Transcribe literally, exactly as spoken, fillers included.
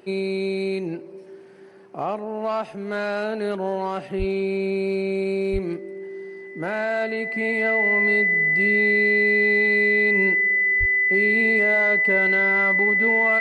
الرحمن الرحيم مالك يوم الدين إياك نعبد